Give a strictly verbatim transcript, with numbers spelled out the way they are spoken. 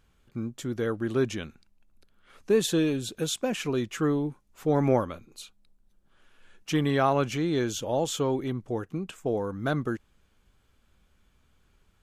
to their religion. This is especially true for Mormons. Genealogy is also important for members